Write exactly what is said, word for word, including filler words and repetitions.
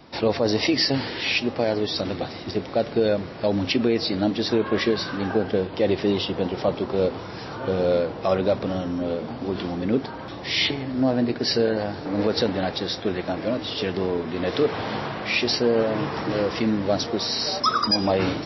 La o fază fixă și după aia s-a întâmplat. Este păcat că au muncit băieții, n-am ce să reproșez, din contră chiar e fericit pentru faptul că uh, au legat până în uh, ultimul minut și nu avem decât să învățăm din acest tur de campionat și cele două din retur și să uh, fim, v-am spus, mult mai